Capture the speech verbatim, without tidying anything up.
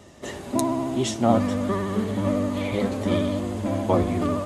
is not healthy for you.